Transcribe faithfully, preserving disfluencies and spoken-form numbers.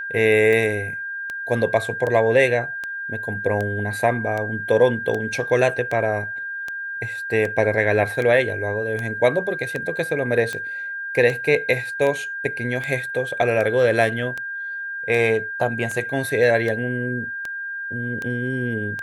Eh, Cuando paso por la bodega, me compro una Samba, un Toronto, un chocolate para, este, para regalárselo a ella. Lo hago de vez en cuando porque siento que se lo merece. ¿Crees que estos pequeños gestos a lo largo del año eh, también se considerarían un, un,